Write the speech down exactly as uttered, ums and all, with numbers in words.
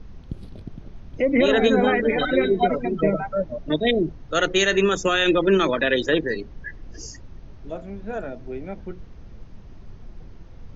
तेह्र दिन तर तेह्र दिनमा सय अङ्क पनि नघटे रहेछ है फेरि लक्ष्मी सर भुइँमा फुट